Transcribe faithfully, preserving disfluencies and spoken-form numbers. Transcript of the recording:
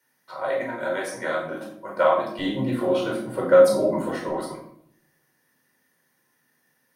Nach eigenem Ermessen gehandelt und damit gegen die Vorschriften von ganz oben verstoßen.